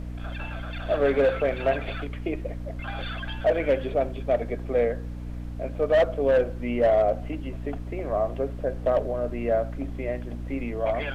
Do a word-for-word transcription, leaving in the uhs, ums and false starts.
I'm very good at playing landscape either. I think I just, I'm just not a good player. And so that was the uh, T G sixteen ROM. Let's test out one of the uh, P C Engine C D ROMs.